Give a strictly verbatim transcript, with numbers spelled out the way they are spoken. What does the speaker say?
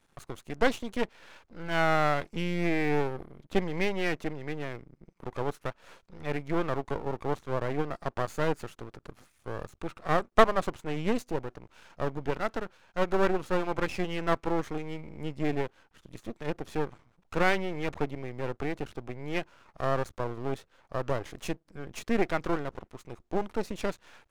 московские дачники, и тем не менее, тем не менее, руководство региона, руководство района опасается, что вот эта вспышка, а там она, собственно, и есть, и об этом губернатор говорил в своем обращении на прошлой неделе, что действительно это все крайне необходимые мероприятия, чтобы не расползлось дальше. Четыре контрольно-пропускных пункта сейчас